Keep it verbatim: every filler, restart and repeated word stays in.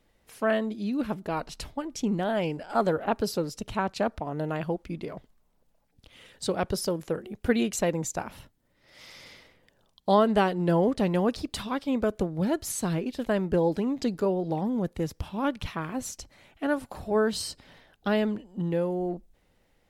Friend, you have got twenty-nine other episodes to catch up on, and I hope you do. So episode thirty, pretty exciting stuff. On that note, I know I keep talking about the website that I'm building to go along with this podcast. And of course, I am no